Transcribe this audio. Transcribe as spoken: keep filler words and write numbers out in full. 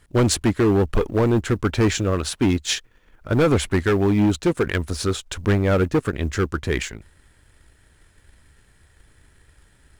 One speaker will put one interpretation on a speech. Another speaker will use different emphasis to bring out a different interpretation.